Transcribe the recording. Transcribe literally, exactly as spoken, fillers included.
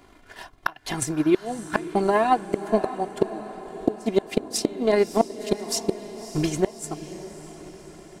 À quinze millions, on a des fondamentaux aussi bien financiers, mais avec des financiers business.